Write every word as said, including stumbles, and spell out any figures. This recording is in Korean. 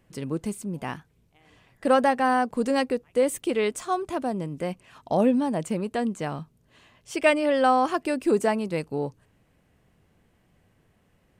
못했습니다. 그러다가 고등학교 때 스키를 처음 타봤는데 얼마나 재밌던지요. 시간이 흘러 학교 교장이 되고